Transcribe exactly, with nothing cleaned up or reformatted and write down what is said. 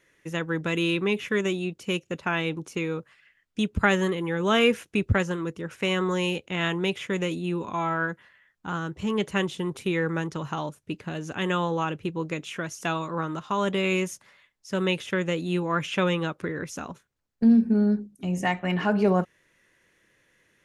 everybody, make sure that you take the time to be present in your life, be present with your family, and make sure that you are um, paying attention to your mental health, because I know a lot of people get stressed out around the holidays. So make sure that you are showing up for yourself. Mm-hmm. Exactly. And hug your love